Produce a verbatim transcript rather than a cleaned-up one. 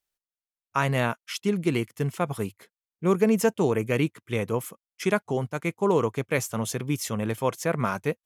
einer stillgelegten Fabrik. L'organizzatore Garik Pledov ci racconta che coloro che prestano servizio nelle forze armate